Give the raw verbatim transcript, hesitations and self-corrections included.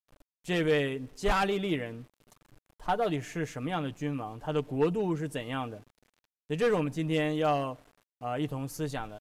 这位加利利人，他到底是什么样的君王？他的国度是怎样的？所以这是我们今天要啊、呃、一同思想的。